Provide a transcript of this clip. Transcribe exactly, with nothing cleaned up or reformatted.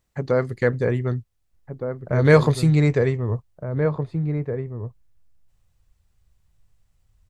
حد عارف بكام تقريبا؟ حد عارف آه بكام مية وخمسين تقريبا؟ جنيه تقريبا. اه آه مية وخمسين جنيه تقريبا اه